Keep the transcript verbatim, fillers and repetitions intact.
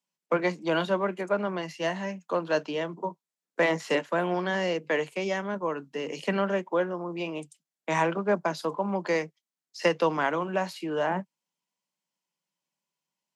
Porque yo no sé por qué cuando me decías el contratiempo, pensé fue en una de, pero es que ya me acordé, es que no recuerdo muy bien, es, es algo que pasó como que se tomaron la ciudad